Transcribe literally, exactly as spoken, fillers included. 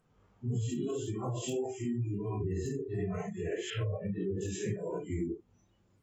Monsieur was because so few people visit, they might get extra and they will just think about you.